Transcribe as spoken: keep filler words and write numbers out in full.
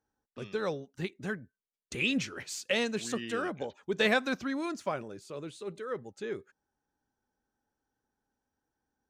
Like mm. they're they, they're dangerous and they're so really durable. Would they have their three wounds finally? So they're so durable too.